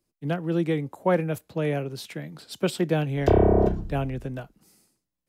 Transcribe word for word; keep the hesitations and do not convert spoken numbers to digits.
You're not really getting quite enough play out of the strings, especially down here, down near the nut.